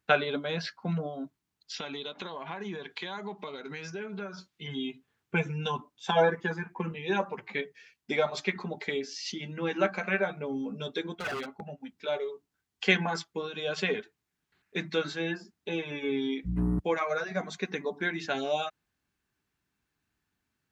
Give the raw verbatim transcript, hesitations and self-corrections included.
Salirme es como salir a trabajar y ver qué hago, pagar mis deudas y pues no saber qué hacer con mi vida, porque digamos que como que si no es la carrera, no, no tengo todavía como muy claro qué más podría hacer. Entonces, eh, por ahora digamos que tengo priorizada